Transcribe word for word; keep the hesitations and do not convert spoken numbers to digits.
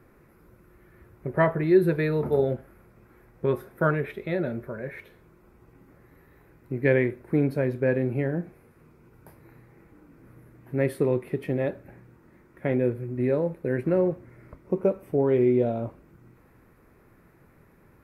The property is available both furnished and unfurnished. You've got a queen-size bed in here. Nice little kitchenette kind of deal. There's no hookup for a uh,